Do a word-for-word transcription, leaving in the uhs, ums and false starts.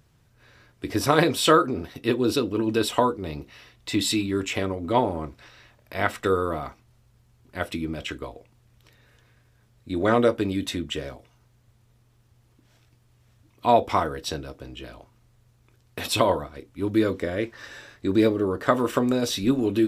Because I am certain it was a little disheartening to see your channel gone after, uh, after you met your goal. You wound up in YouTube jail. All pirates end up in jail. It's all right. You'll be okay. You'll be able to recover from this. You will do